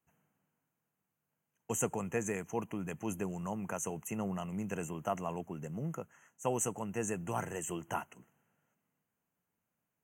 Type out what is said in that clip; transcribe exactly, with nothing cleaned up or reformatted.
O să conteze efortul depus de un om ca să obțină un anumit rezultat la locul de muncă? Sau o să conteze doar rezultatul?